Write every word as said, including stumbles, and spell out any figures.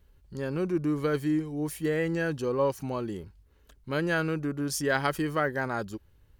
Nye nuɖuɖu vevi wo fiae nye jollof moli. Menya nuɖuɖu sia hafi va Ghana du.